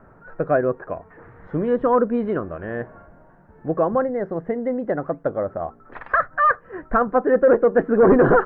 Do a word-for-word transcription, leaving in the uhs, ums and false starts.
戦えるわけか。シミュレーション アールピージー なんだね。僕あんまりね、その宣伝見てなかったからさ。単発で撮る人ってすごいな。